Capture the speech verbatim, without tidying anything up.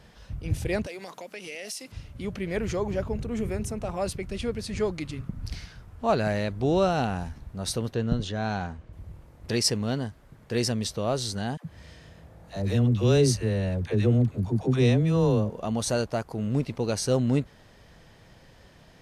enfrenta aí uma Copa R S e o primeiro jogo já contra o Juventus Santa Rosa. Expectativa para esse jogo, Guidini? Olha, é boa, nós estamos treinando já três semanas, três amistosos, né? É, ganhamos dois, é, perdemos um com o Grêmio, a moçada está com muita empolgação, muito...